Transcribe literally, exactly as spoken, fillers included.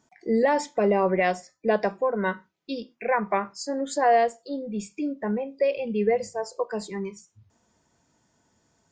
Las palabras "plataforma" y "rampa" son usadas indistintamente en diversas ocasiones.